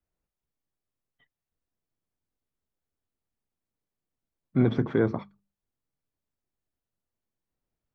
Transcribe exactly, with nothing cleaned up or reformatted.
نفسك في ايه يا صاحبي؟